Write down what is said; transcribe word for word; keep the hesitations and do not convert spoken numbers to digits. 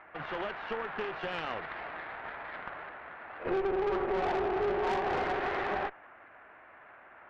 So let's sort this out.